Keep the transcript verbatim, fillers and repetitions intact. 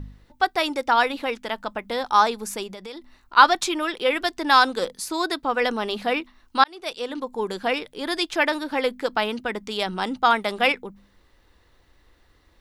முப்பத்தைந்து தாழிகள் திறக்கப்பட்டு ஆய்வு செய்ததில் அவற்றினுள் எழுபத்து நான்கு சூது பவளமணிகள், மனித எலும்புக்கூடுகள், இறுதிச் சடங்குகளுக்கு பயன்படுத்திய மண்பாண்டங்கள்